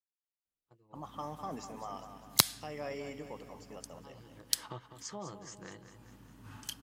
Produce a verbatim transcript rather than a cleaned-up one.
あまあ半々ですね。まあ海外旅行とかも好きだったので。あ、そうなんですね。